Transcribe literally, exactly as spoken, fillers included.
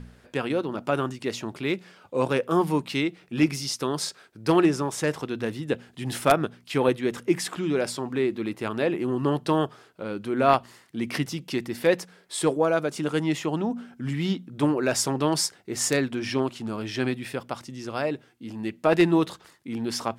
période, on n'a pas d'indication clé, aurait invoqué l'existence dans les ancêtres de David d'une femme qui aurait dû être exclue de l'assemblée de l'Éternel. Et on entend euh, de là les critiques qui étaient faites. Ce roi-là va-t-il régner sur nous? Lui dont l'ascendance est celle de gens qui n'auraient jamais dû faire partie d'Israël. Il n'est pas des nôtres, il ne sera